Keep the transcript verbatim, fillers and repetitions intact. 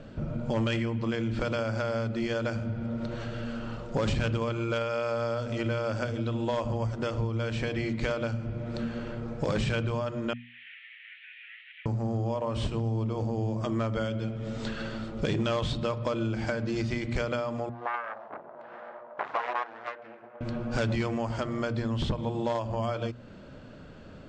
ومن يضلل فلا هادي له، واشهد ان لا اله الا الله وحده لا شريك له، واشهد ان ورسوله. اما بعد، فان اصدق الحديث كلام الله، هدي محمد صلى الله عليه